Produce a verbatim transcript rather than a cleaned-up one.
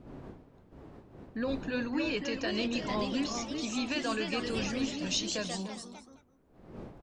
L'oncle Louis était un émigrant russe qui vivait dans le ghetto juif de Chicago.